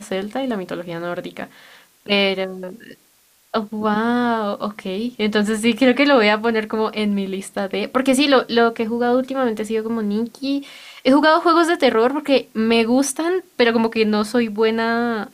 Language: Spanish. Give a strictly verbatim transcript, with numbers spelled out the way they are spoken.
celta y la mitología nórdica. Pero, wow, ok. Entonces sí, creo que lo voy a poner como en mi lista de... Porque sí, lo, lo que he jugado últimamente ha sido como Nikki. He jugado juegos de terror porque me gustan, pero como que no soy buena